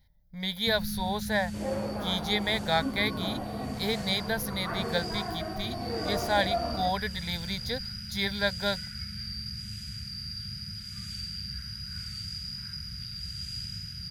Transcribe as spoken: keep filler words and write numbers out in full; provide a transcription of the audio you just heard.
मिगी अफसोस ऐ की जे में गाह्कै गी एह् नेईं दस्सने दी गलती कीती जे साढ़ी कोड डलीवरी च चिर लग्गग।